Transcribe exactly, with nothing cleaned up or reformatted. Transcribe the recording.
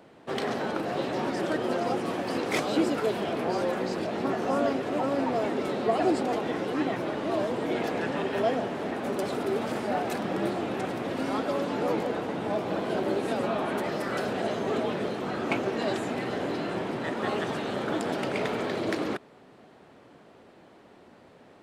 She's a good one. Robin's one of the